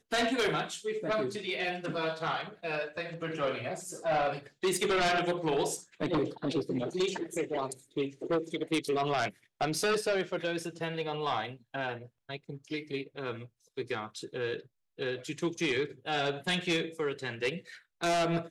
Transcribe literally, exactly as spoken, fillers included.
Thank you very much. We've thank come you. to the end of our time. Uh, thank you for joining us. Um, please give a round of applause. Thank you. Thank you so much. Please talk to the people online. I'm so sorry for those attending online. Um, I completely um, forgot uh, uh, to talk to you. Uh, thank you for attending. Um,